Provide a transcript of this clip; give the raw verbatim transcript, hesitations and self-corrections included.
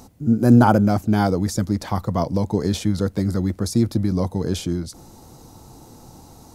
and not enough now that we simply talk about local issues or things that we perceive to be local issues.